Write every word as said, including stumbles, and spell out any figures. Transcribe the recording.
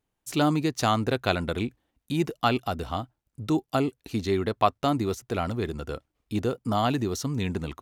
ഇസ്ലാമിക ചാന്ദ്ര കലണ്ടറിൽ ഈദ് അൽ അദ്ഹ ദു അൽ ഹിജ്ജയുടെ പത്താം ദിവസത്തിലാണ് വരുന്നത്, ഇത് നാല് ദിവസം നീണ്ടുനിൽക്കും.